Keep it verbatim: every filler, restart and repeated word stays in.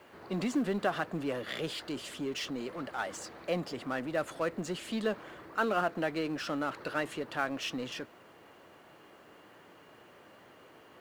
In diesem Winter hatten wir richtig viel Schnee und Eis. Endlich mal wieder freuten sich viele. Andere hatten dagegen schon nach drei, vier Tagen Schneeschiff